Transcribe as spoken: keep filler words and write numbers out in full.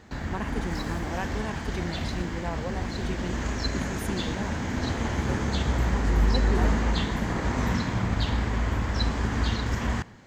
ما راح تجي معانا ولا ولا راح تجي من عشرين دولار ولا راح تجي من خمسين دولار. هذا المبلغ